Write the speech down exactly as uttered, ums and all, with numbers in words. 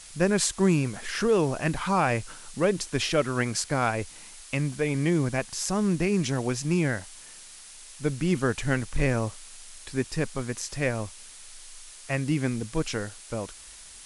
Then a scream, shrill and high, rent the shuddering sky, and they knew that some danger was near. The beaver turned pale to the tip of its tail, and even the butcher felt